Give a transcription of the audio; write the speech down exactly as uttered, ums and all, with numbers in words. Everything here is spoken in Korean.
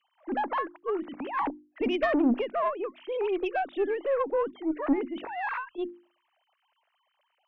대장님께서 역시 네가 줄을 세우고 칭찬해 주셔야 이